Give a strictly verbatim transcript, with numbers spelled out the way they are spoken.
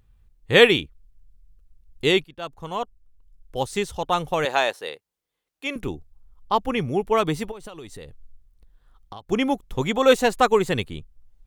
হেৰি! এই কিতাপখনত পঁচিছ শতাংশ ৰেহাই আছে কিন্তু আপুনি মোৰ পৰা বেছি পইচা লৈছে। আপুনি মোক ঠগিবলৈ চেষ্টা কৰিছে নেকি?